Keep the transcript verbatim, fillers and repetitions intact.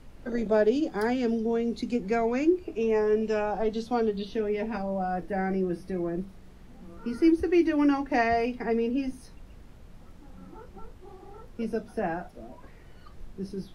Everybody, I am going to get going, and uh, I just wanted to show you how uh, Donnie was doing. He seems to be doing okay. I mean, he's he's upset, but this is